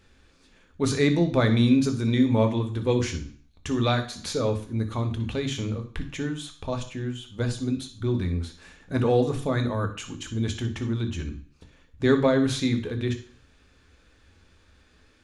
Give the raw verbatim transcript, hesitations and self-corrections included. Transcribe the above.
was able by means of the new model of devotion to relax itself in the contemplation of pictures, postures, vestments, buildings, and all the fine arts which ministered to religion, thereby received addition